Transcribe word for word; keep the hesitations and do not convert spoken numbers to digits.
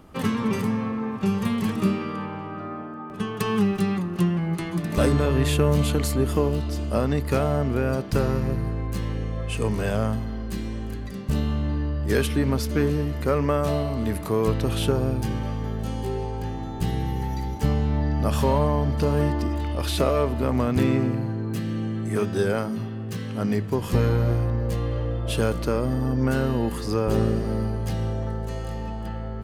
לילה ראשון של סליחות, אני כאן ואתה שומע, יש לי מספיק על מה לבכות עכשיו. נכון, טעיתי, עכשיו גם אני יודע, אני פוחד שאתה מאוכזב.